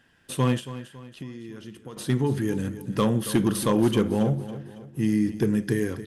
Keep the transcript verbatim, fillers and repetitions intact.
que a gente pode se envolver, né? Então, o seguro-saúde é bom e também ter